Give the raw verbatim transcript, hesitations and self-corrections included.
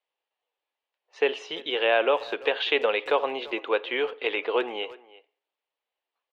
Celle-ci irait alors se percher dans les corniches des toitures et les greniers.